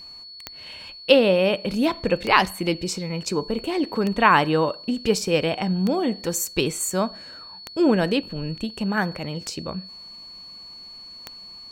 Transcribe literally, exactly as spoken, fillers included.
e riappropriarsi del piacere nel cibo, perché al contrario il piacere è molto spesso uno dei punti che manca nel cibo.